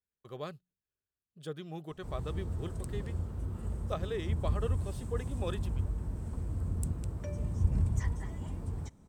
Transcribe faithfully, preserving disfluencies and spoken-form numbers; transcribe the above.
ଭଗବାନ! ଯଦି ମୁଁ ଗୋଟେ ପାଦ ବି ଭୁଲ୍ ପକେଇବି, ତା'ହେଲେ ଏଇ ପାହାଡ଼ରୁ ଖସି ପଡ଼ିକି ମରିଯିବି ।